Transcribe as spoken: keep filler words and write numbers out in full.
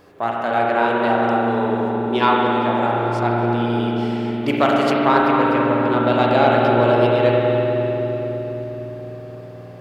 Parte alla grande, avranno, mi auguro che avranno un sacco di, di partecipanti, perché è proprio una bella gara. Chi vuole venire